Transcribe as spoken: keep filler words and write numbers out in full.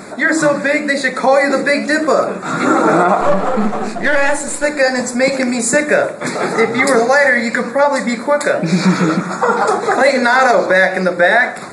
You're so big, they should call you the Big Dipper. Your ass is thicker and it's making me sicker. If you were lighter, you could probably be quicker. Clayton Otto back in the back.